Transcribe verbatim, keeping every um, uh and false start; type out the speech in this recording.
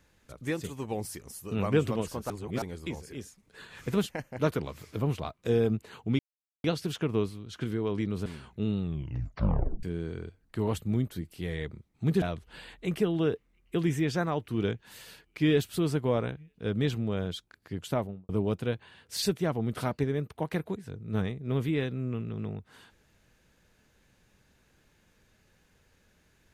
Dentro Sim. do bom senso. Hum, vamos vamos contar as ocasiões do bom senso. Isso. Então, mas, doutor Love, vamos lá. Um, o Miguel Esteves Cardoso escreveu ali nos um que, que eu gosto muito e que é muito errado, em que ele, ele dizia já na altura que as pessoas agora, mesmo as que gostavam uma da outra, se chateavam muito rapidamente por qualquer coisa, não é? Não havia... Não, não,